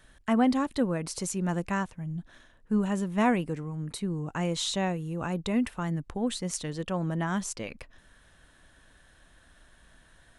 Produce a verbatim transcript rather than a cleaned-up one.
I went afterwards to see Mother Catherine, who has a very good room too. I assure you, I don't find the poor sisters at all monastic.